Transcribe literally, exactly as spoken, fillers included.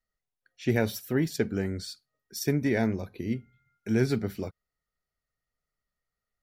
She has three siblings: Cindy Ann Lucky, Elizabeth Lucky,